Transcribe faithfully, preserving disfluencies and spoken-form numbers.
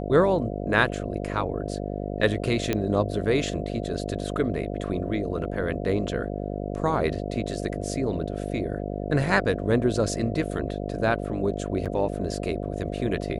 We're all naturally cowards. Education and observation teach us to discriminate between real and apparent danger. Pride teaches the concealment of fear, and habit renders us indifferent to that from which we have often escaped with impunity.